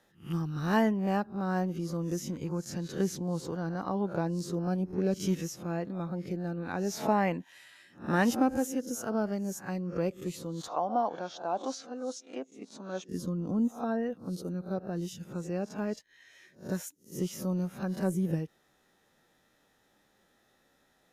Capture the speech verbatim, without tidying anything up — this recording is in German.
normalen Merkmalen wie so ein bisschen Egozentrismus oder eine Arroganz, so manipulatives Verhalten machen Kinder nun alles fein. Manchmal passiert es aber, wenn es einen Break durch so ein Trauma oder Statusverlust gibt, wie zum Beispiel so einen Unfall und so eine körperliche Versehrtheit, dass sich so eine Fantasiewelt